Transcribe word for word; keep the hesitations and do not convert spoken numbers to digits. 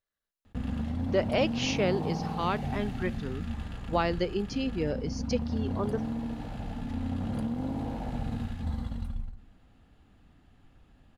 The egg shell is hard and brittle, while the interior is sticky on the